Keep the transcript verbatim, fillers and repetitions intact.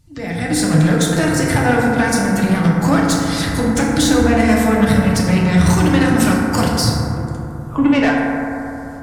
Hebben ze wat leuks bedacht? Ik ga daarover praten met Rianne Kort, contactpersoon bij de hervormde gemeente Meeden. Goedemiddag mevrouw Kort. Goedemiddag.